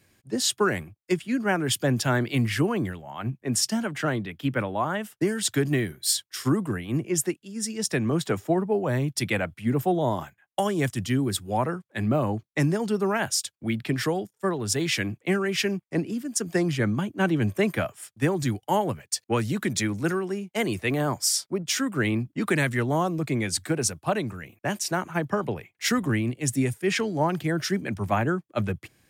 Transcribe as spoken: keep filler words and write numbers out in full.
This spring, if you'd rather spend time enjoying your lawn instead of trying to keep it alive, there's good news. TruGreen is the easiest and most affordable way to get a beautiful lawn. All you have to do is water and mow, and they'll do the rest. Weed control, fertilization, aeration, and even some things you might not even think of. They'll do all of it, while you can do literally anything else. With TruGreen, you can have your lawn looking as good as a putting green. That's not hyperbole. TruGreen is the official lawn care treatment provider of the